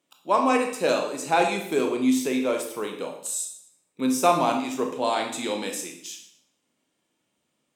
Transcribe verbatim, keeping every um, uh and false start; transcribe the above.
One way to tell is how you feel when you see those three dots, when someone is replying to your message.